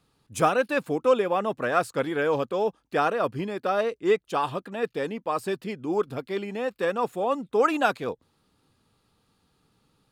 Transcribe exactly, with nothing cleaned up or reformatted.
જ્યારે તે ફોટો લેવાનો પ્રયાસ કરી રહ્યો હતો ત્યારે અભિનેતાએ એક ચાહકને તેની પાસેથી દૂર ધકેલીને તેનો ફોન તોડી નાખ્યો.